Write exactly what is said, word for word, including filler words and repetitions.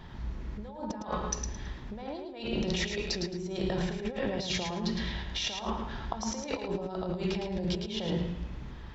No doubt, many make the trip to visit a favorite restaurant, shop, or stay over a weekend vacation.